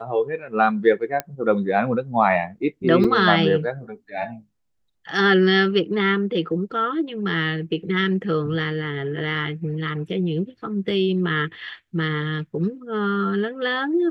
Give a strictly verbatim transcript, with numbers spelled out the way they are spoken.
hầu hết là làm việc với các hợp đồng dự án của nước ngoài à, ít khi Đúng làm việc với rồi. các hợp đồng dự án. Ờ, là Việt Nam thì cũng có, nhưng mà Việt Nam thường là là là làm cho những cái công ty mà mà cũng ờ, lớn lớn á,